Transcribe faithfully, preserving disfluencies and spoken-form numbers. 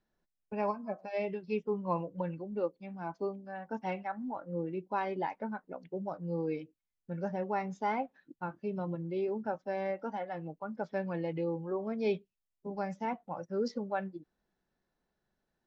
Ra quán cà phê đôi khi Phương ngồi một mình cũng được, nhưng mà Phương à, có thể ngắm mọi người đi qua đi lại các hoạt động của mọi người, mình có thể quan sát. Hoặc khi mà mình đi uống cà phê có thể là một quán cà phê ngoài lề đường luôn á Nhi, Phương quan sát mọi thứ xung quanh.